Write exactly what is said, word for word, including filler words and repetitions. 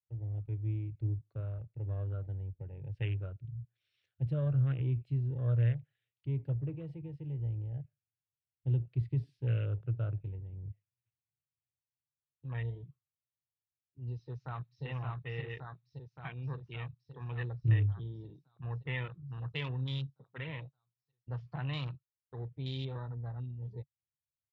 तो वहाँ पे भी धूप का प्रभाव ज़्यादा नहीं पड़ेगा, सही कहा तुमने। अच्छा और हाँ, एक चीज़ और है कि कपड़े कैसे-कैसे ले जाएँगे यार? मतलब किस-किस अ, प्रकार के ले जाएँगे? नहीं, जिस हिसाब से वहाँ पे ठंड होती है, तो मुझे लगता है हुँ। कि मोटे मोटे ऊनी कपड़े, दस्ताने, टोपी और गरम मोज़े